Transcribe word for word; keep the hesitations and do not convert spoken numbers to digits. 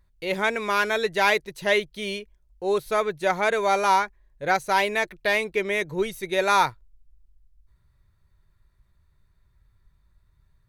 एहन मानल जायत छै कि ओसब जहरवला रसायनक टैङ्कमे घुसि गेलाह।